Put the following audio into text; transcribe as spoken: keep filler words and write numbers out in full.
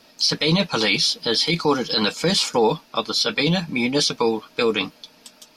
Sabina Police is headquartered in the first floor of the Sabina Municipal Building.